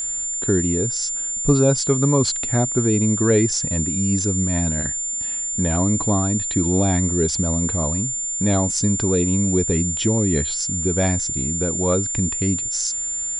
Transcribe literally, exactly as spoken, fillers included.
courteous, possessed of the most captivating grace and ease of manner, now inclined to languorous melancholy, now scintillating with a joyous vivacity that was contagious.